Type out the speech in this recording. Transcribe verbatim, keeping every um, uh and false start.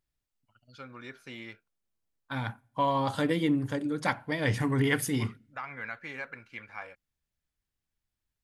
ชลบุรีเอฟซีอ่าพอเคยได้ยินเคยรู้จักไหมเอ่ยชลบุรีเอฟซี ดังอยู่นะพี่ถ้าเป็นทีมไทยอะ